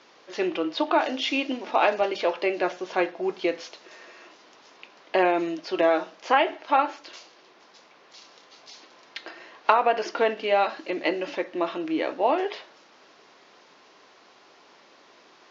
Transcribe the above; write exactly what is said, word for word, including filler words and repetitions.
Zimt und Zucker entschieden, vor allem weil ich auch denke, dass das halt gut jetzt ähm, zu der Zeit passt. Aber das könnt ihr im Endeffekt machen, wie ihr wollt.